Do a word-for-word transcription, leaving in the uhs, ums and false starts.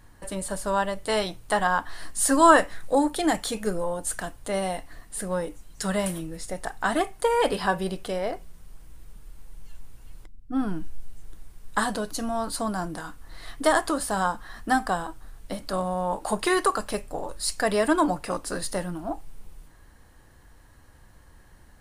に誘われて行ったら、すごい大きな器具を使ってすごいトレーニングしてた。あれってリハビリ系？うん。あ、どっちもそうなんだ。で、あとさ、なんか、えっと、呼吸とか結構しっかりやるのも共通してるの？